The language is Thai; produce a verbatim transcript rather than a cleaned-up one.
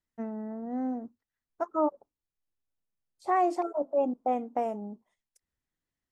อืมก็คือใช่ใช่เป็นเป็นเป็น